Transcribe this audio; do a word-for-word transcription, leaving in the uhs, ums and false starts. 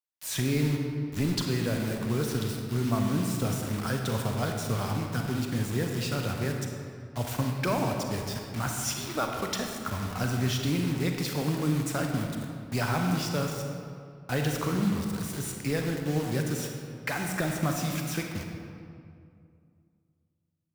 zehn Windräder in der Größe des Ulmer Münsters im Altdorfer Wald zu haben, da bin ich mir sehr sicher, da wird auch von dort wird massiver Protest kommen. Also wir stehen wirklich vor unruhigen Zeiten und wir haben nicht das Ei des Kolumbus. Es ist irgendwo, wird es ganz, ganz massiv zwicken.